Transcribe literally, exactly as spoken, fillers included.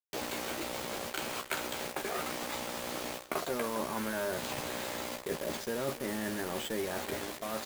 So I'm gonna get that set up and then I'll show you after the box